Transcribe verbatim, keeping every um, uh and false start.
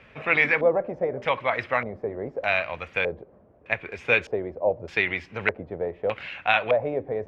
Brilliant. Well, Ricky's here to talk about his brand new series, uh, or the third, third series of the series, The Ricky Gervais Show, uh, where he appears